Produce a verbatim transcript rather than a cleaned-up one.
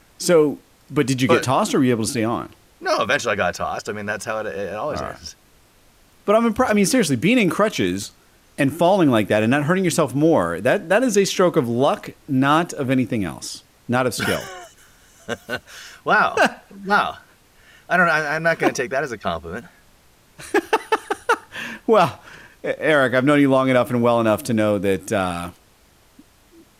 So, but did you but, get tossed, or were you able to stay on? No, eventually I got tossed. I mean, that's how it, it always All happens. Right. But I'm impressed. I mean, seriously, being in crutches and falling like that and not hurting yourself more, that that is a stroke of luck, not of anything else, not of skill. Wow. Wow. I don't know. I, I'm not going to take that as a compliment. Well, Eric, I've known you long enough and well enough to know that uh,